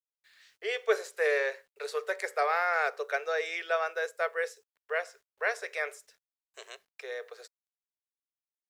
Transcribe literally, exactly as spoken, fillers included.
Y pues este, resulta que estaba tocando ahí la banda esta Brass, Brass, Brass Against, uh-huh. que pues es